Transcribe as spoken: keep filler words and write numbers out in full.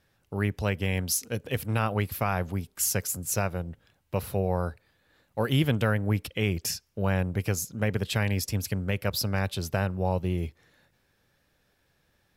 replay games, if not week five, week six and seven before, or even during week eight when, because maybe the Chinese teams can make up some matches then while the